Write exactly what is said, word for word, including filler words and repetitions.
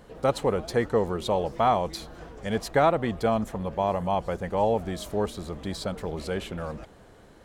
That's what a takeover is all about, and it's got to be done from the bottom up. I think all of these forces of decentralization are